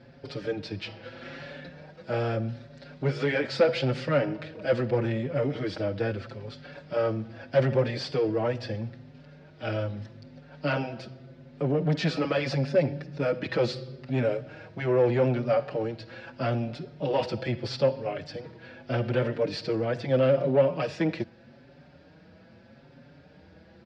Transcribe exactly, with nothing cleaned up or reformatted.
to vintage. Um, with the exception of Frank, everybody, oh, who is now dead, of course, um, everybody is still writing, um, and uh, which is an amazing thing, that because, you know, we were all young at that point, and a lot of people stopped writing, uh, but everybody's still writing, and I, well, I think it